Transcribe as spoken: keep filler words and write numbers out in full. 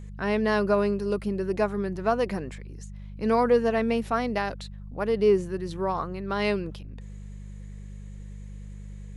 I am now going to look into the government of other countries, in order that I may find out what it is that is wrong in my own kingdom.